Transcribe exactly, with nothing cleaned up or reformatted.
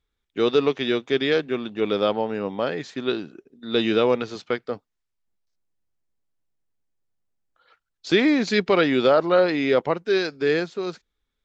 Yo de lo que yo quería, yo, le- yo le daba a mi mamá y sí le, le ayudaba en ese aspecto. Sí, sí, para ayudarla y aparte de eso es